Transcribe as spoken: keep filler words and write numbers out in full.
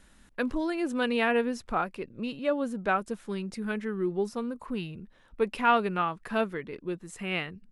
And pulling his money out of his pocket, Mitya was about to fling two hundred rubles on the queen, but Kalganov covered it with his hand.